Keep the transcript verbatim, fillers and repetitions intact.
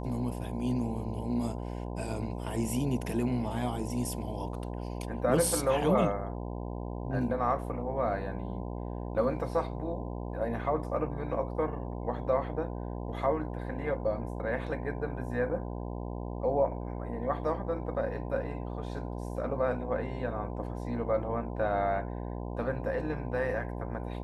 إن هم فاهمين وإن هم آم، عايزين يتكلموا معايا وعايزين يسمعوا أكتر. انت عارف بص اللي هو، حاول. اللي انا مم. عارفه اللي هو يعني لو انت صاحبه يعني حاول تقرب منه اكتر واحده واحده، وحاول تخليه يبقى مستريح لك جدا بزياده. هو يعني واحده واحده انت بقى ابدا ايه، خش تساله بقى اللي هو ايه يعني عن تفاصيله بقى اللي هو انت، طب انت ايه اللي مضايقك، طب ما تحكي